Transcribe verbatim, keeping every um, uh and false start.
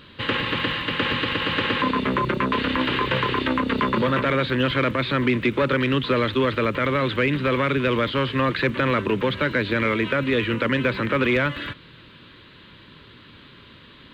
Bona tarda, senyors. Ara passen vint-i-quatre minuts de les dues de la tarda. Els veïns del barri del Besòs no accepten la proposta que Generalitat i Ajuntament de Sant Adrià